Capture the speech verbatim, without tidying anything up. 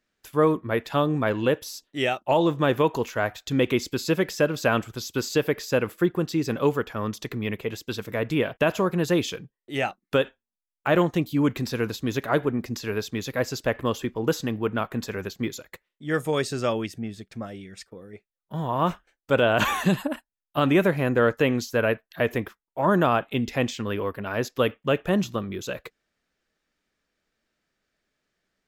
throat, my tongue, my lips, yeah. all of my vocal tract to make a specific set of sounds with a specific set of frequencies and overtones to communicate a specific idea. That's organization. Yeah. But I don't think you would consider this music. I wouldn't consider this music. I suspect most people listening would not consider this music. Your voice is always music to my ears, Corey. Aw. But uh, on the other hand, there are things that I, I think are not intentionally organized, like like pendulum music.